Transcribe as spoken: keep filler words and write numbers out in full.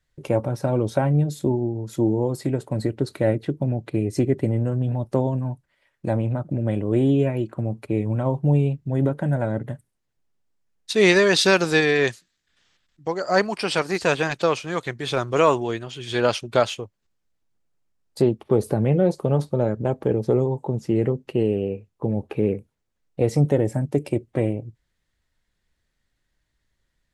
que ha pasado los años, su, su voz y los conciertos que ha hecho como que sigue teniendo el mismo tono, la misma como melodía y como que una voz muy, muy bacana, la verdad. Sí, debe ser de... Porque hay muchos artistas allá en Estados Unidos que empiezan en Broadway, no sé si será su caso. Sí, pues también lo desconozco, la verdad, pero solo considero que como que es interesante que pe-